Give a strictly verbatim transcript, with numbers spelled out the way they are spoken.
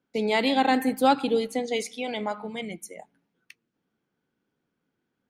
Zeinari garrantzitsuak iruditzen zaizkion emakumeen etxeak.